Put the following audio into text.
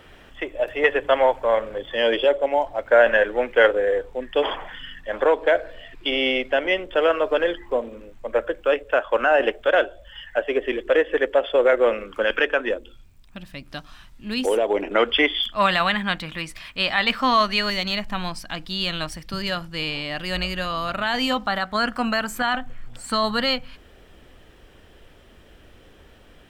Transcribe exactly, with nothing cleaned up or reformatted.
Sí, así es, estamos con el señor Di Giacomo acá en el búnker de Juntos en Roca y también charlando con él con, con respecto a esta jornada electoral. Así que si les parece le paso acá con, con el precandidato. Perfecto. Luis. Hola, buenas noches. Hola, buenas noches, Luis. Eh, Alejo, Diego y Daniela estamos aquí en los estudios de Río Negro Radio para poder conversar sobre